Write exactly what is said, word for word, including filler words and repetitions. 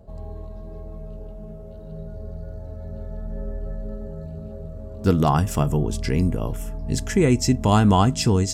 The life I've always dreamed of is created by my choice